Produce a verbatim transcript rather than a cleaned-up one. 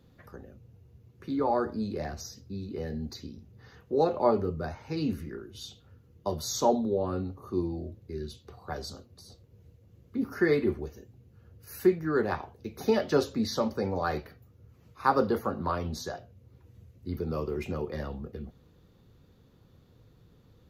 acronym, P R E S E N T. What are the behaviors of someone who is present? Be creative with it. Figure it out. It can't just be something like, have a different mindset, even though there's no M in